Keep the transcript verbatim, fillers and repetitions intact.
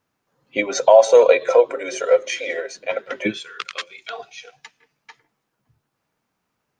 He was also a co-producer of "Cheers" and a producer of "The Ellen Show".